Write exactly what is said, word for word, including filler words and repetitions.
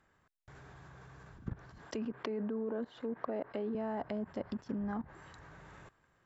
ты ты дура сука я это иди нахуй